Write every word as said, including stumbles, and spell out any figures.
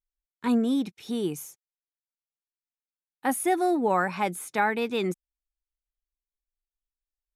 I need peace. A civil war had started in